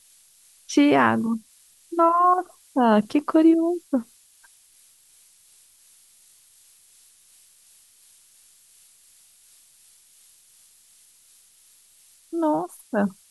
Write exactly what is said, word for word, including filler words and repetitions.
Tiago. Nossa, que curioso. Nossa.